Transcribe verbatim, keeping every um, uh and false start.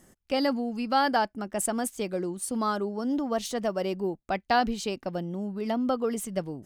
ಕೆಲವು ವಿವಾದಾತ್ಮಕ ಸಮಸ್ಯೆಗಳು ಸುಮಾರು ಒಂದು ವರ್ಷದವರೆಗೂ ಪಟ್ಟಾಭಿಷೇಕವನ್ನು ವಿಳಂಬಗೊಳಿಸಿದವು.